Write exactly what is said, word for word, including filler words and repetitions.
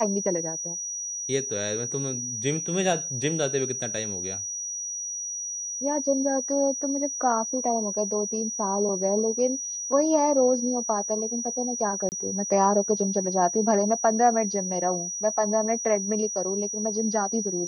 Time भी चले जाता है। ये तो है। मैं तुम जिम तुम्हें जा, जिम जाते हुए कितना टाइम हो गया? यार जिम जाते हुए तो मुझे काफी टाइम हो गया, दो तीन साल हो गए, लेकिन वही है, रोज नहीं हो पाता। लेकिन पता है मैं क्या करती हूँ, मैं तैयार होकर जिम चले जाती हूँ, भले मैं पंद्रह मिनट जिम में रहूँ, मैं पंद्रह मिनट ट्रेडमिल ही करूँ, लेकिन मैं जिम जाती जरूर